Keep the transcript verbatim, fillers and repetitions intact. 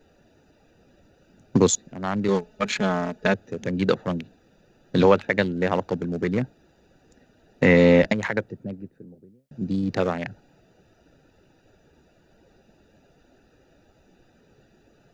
بص انا عندي ورشه بتاعت تنجيد افرنجي، اللي هو الحاجه اللي ليها علاقه بالموبيليا. آه، اي حاجه بتتنجد في الموبيليا دي تبع يعني.